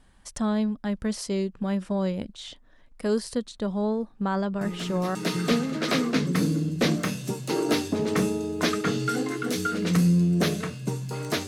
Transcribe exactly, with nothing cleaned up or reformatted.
This time I pursued my voyage, coasted the whole Malabar shore.